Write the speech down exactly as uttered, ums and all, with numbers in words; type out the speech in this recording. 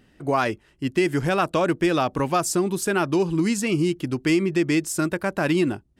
e teve o relatório pela aprovação do senador Luiz Henrique, do P M D B de Santa Catarina.